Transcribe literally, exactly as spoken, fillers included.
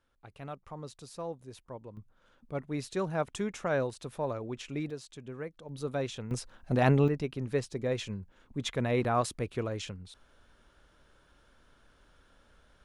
I cannot promise to solve this problem, but we still have two trails to follow which lead us to direct observations and analytic investigation which can aid our speculations.